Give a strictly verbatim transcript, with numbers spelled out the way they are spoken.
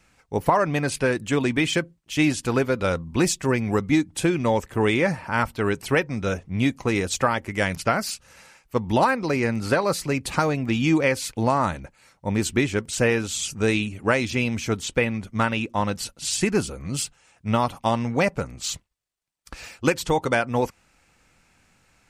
Well, Foreign Minister Julie Bishop, she's delivered a blistering rebuke to North Korea after it threatened a nuclear strike against us for blindly and zealously towing the U S line. Well, Miz Bishop says the regime should spend money on its citizens, not on weapons. Let's talk about North